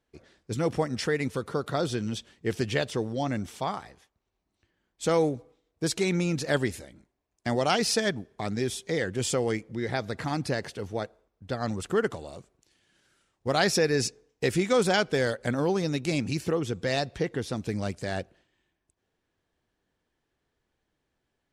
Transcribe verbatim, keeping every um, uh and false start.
There's no point in trading for Kirk Cousins if the Jets are one and five. So this game means everything. And what I said on this air, just so we, we have the context of what Don was critical of, what I said is if he goes out there and early in the game he throws a bad pick or something like that,